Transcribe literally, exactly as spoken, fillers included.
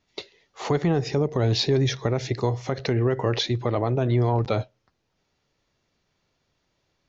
Fue financiado por el sello discográfico Factory Records y por la banda New Order.